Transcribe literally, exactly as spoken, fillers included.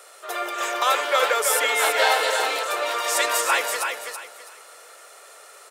Under the sea, since life is life is